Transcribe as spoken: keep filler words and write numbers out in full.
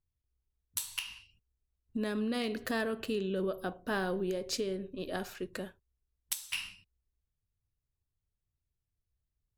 Nam Nile karo kii lobo apar wi achiel i Afrika.